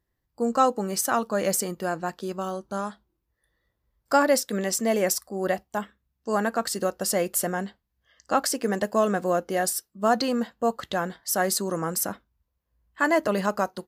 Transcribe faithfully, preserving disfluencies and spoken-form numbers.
kun kaupungissa alkoi esiintyä väkivaltaa. kahdeskymmenesneljäs kuudetta vuonna kaksituhattaseitsemän kaksikymmentäkolmevuotias Vadim Bogdan sai surmansa. Hänet oli hakattu